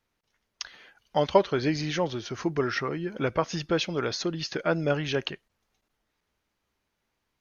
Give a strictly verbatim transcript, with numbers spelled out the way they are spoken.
Entre autres exigences de ce faux Bolchoï, la participation de la soliste Anne-Marie Jacquet.